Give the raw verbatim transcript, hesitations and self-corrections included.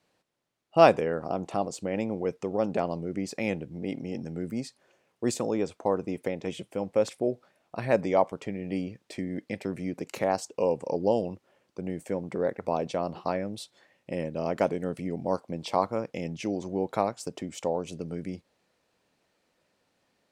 Hi there, I'm Thomas Manning with the Rundown on Movies and Meet Me in the Movies. Recently, as a part of the Fantasia Film Festival, I had the opportunity to interview the cast of Alone, the new film directed by John Hyams, and uh, I got to interview Mark Menchaca and Jules Wilcox, the two stars of the movie.